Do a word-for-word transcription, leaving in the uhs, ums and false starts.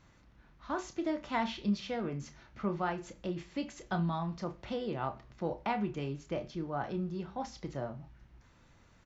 Hospital cash insurance provides a fixed amount of payout for every day that you are in the hospital